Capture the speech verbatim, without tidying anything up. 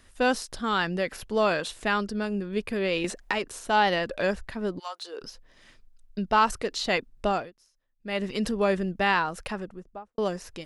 First time the explorers found among the Vickery's eight-sided earth-covered lodges and basket-shaped boats made of interwoven boughs covered with buffalo skin.